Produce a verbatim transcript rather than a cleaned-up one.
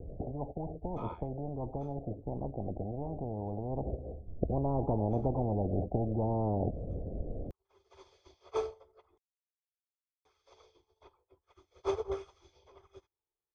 Yo justo estoy viendo acá en el sistema que me tendrían que devolver una camioneta como la que usted ya...